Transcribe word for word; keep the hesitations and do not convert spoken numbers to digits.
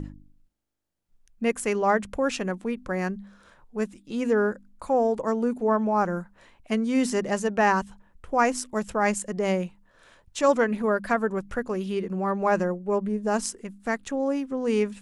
Mix a large portion of wheat bran with either cold or lukewarm water and use it as a bath twice or thrice a day. Children who are covered with prickly heat in warm weather will be thus effectually relieved